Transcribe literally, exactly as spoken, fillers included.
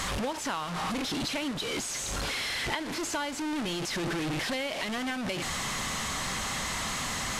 What are the key changes? Emphasising the need to agree clear and unambiguous